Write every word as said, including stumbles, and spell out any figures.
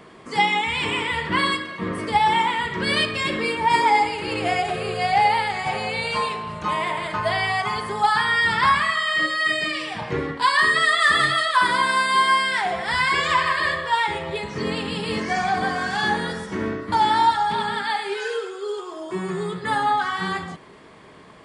Stand back, stand back and behave, and that is why I, I thank you, Jesus, for you know I